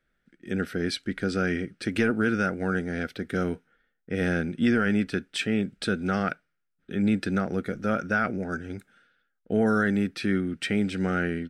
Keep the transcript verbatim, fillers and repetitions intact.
interface, because I, to get rid of that warning, I have to go and either I need to change to not, I need to not look at that, that warning, or I need to change my